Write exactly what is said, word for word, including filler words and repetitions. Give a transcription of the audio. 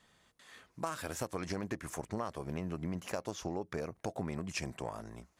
Bach era stato leggermente più fortunato, venendo dimenticato solo per poco meno di cento anni.